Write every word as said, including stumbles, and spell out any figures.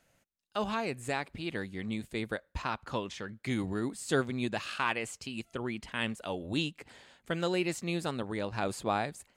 Oh, hi, it's Zach Peter, your new favorite pop culture guru, serving you the hottest tea three times a week from the latest news on The Real Housewives,